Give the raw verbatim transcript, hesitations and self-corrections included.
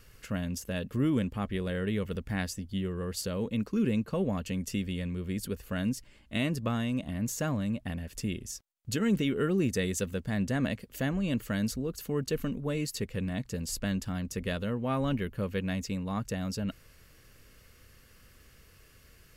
trends that grew in popularity over the past year or so, including co-watching T V and movies with friends and buying and selling N F Ts. During the early days of the pandemic, family and friends looked for different ways to connect and spend time together while under COVID nineteen lockdowns and